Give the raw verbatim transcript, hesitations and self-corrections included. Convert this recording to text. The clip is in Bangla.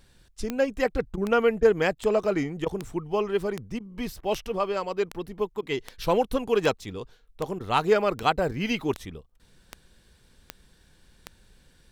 চেন্নাইতে একটা টুর্নামেন্টের ম্যাচ চলাকালীন যখন ফুটবল রেফারি দিব্যি স্পষ্টভাবে আমাদের প্রতিপক্ষকে সমর্থন করে যাচ্ছিল, তখন রাগে আমার গাটা রি রি করছিল।